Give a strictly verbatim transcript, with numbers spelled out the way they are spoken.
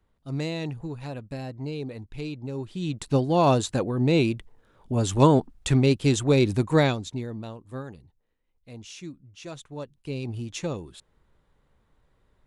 A man who had a bad name and paid no heed to the laws that were made was wont to make his way to the grounds near Mount Vernon and shoot just what game he chose.